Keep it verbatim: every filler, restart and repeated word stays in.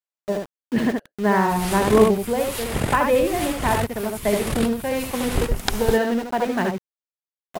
na, na Globoplay, eu parei na metade daquela série que eu nunca comecei esse dorama e não parei mais.